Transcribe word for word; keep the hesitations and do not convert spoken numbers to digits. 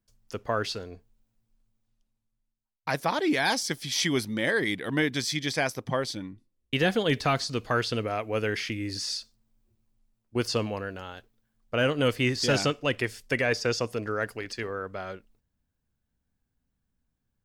the parson. I thought he asked if she was married, or maybe does he just ask the parson? He definitely talks to the parson about whether she's with someone or not. But I don't know if he says yeah. something, like if the guy says something directly to her about